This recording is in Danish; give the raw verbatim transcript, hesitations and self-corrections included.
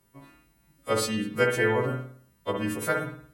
og sige, hvad kræver det at blive forfatter?